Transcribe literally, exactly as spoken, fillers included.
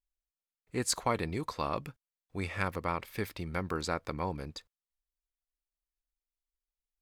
It's quite a new club. We have about fifty members at the moment.